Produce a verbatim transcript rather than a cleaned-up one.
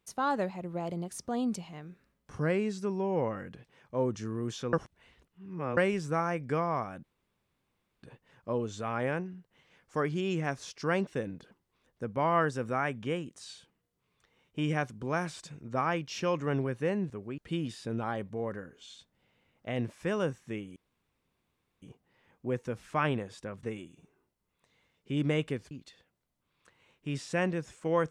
his father had read and explained to him. Praise the Lord, O Jerusalem. Praise thy God, O Zion, for he hath strengthened the bars of thy gates. He hath blessed thy children within the weak peace in thy borders, and filleth thee with the finest of thee. He maketh eat. He sendeth forth